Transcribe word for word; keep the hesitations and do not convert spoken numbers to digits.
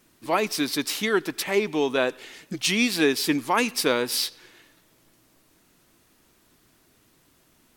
invites us. It's here at the table that Jesus invites us